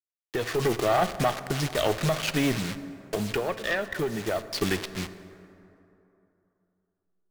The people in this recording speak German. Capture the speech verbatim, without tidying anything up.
Der Fotograf machte sich auf nach Schweden, um dort Erlkönige abzulichten.